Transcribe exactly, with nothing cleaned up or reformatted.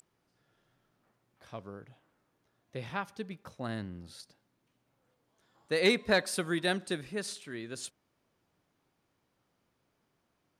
covered. They have to be cleansed. The apex of redemptive history, the